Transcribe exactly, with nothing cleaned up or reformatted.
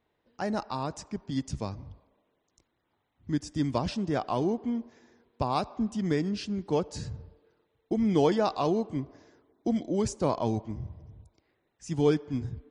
eine Art Gebet war. Mit dem Waschen der Augen baten die Menschen Gott um neue Augen, um Osteraugen. Sie wollten